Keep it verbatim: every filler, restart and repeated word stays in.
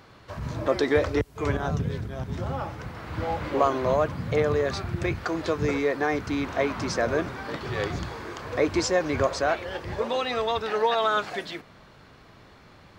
Not the great deal coming out of it. Landlord, alias Big Cunt of the year nineteen eighty-seven. eighty-eight. eighty-seven he got sacked. Good morning and welcome to the Royal Arms Pigeon.